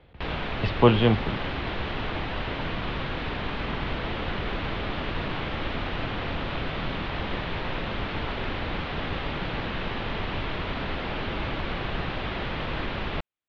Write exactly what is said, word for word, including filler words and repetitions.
Используем пульт.